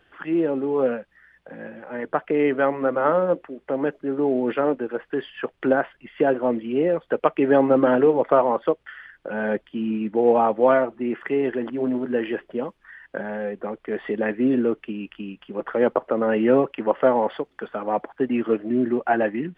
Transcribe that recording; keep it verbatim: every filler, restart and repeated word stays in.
offrir là, euh, euh, un parc à événements pour permettre là, aux gens de rester sur place ici à Grande-Rivière. Ce parc à événements-là va faire en sorte euh, qu'il va avoir des frais reliés au niveau de la gestion. Euh, donc, c'est la ville là, qui, qui, qui va travailler en partenariat, qui va faire en sorte que ça va apporter des revenus là, à la ville.